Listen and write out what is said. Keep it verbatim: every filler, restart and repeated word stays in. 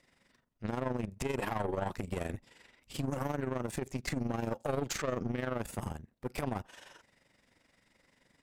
Not only did Hal walk again, he went on to run a fifty-two mile ultra marathon. But come on.